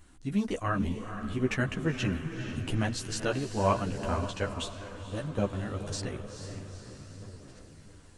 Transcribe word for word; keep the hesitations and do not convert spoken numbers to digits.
Leaving the Army, he returned to Virginia and commenced the study of law under Thomas Jefferson, then governor of the state.